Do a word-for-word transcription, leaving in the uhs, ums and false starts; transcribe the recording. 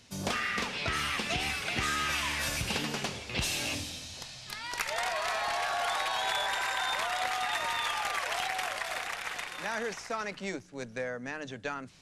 Now here's Sonic Youth with their manager, Don